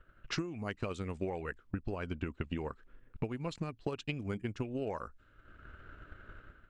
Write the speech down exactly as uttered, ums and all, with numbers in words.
"True, my cousin of Warwick," replied the Duke of York, "but we must not plunge England into war."